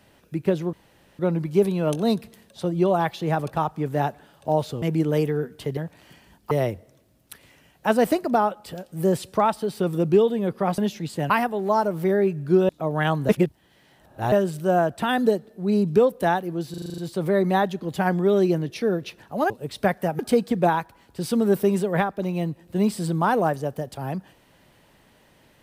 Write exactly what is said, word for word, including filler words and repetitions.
because we're going to be giving you a link so that you'll actually have a copy of that also, maybe later today. As I think about this process of the building across Ministry Center, I have a lot of very good around that. As the time that we built that, it was just a very magical time really in the church. I want to expect that. I'm going to take you back to some of the things that were happening in Denise's and my lives at that time.